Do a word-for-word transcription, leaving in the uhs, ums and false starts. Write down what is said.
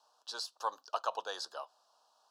just from a couple days ago.